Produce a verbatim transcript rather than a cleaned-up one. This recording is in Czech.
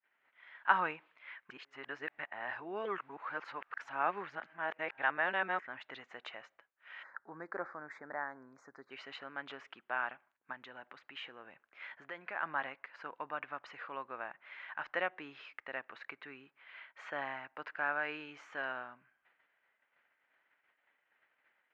Ahoj. Když si do zipe hůl buchel co pksávu máte ramenem čtyřicet šest. U mikrofonu šimrání se totiž sešel manželský pár, manželé Pospíšilovi. Zdeňka a Marek jsou oba dva psychologové a v terapiích, které poskytují, se potkávají s